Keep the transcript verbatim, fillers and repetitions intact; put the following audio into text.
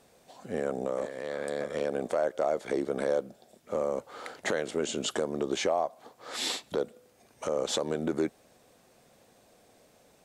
And, uh, and, and in fact, I've even had uh, transmissions come into the shop that uh, some individual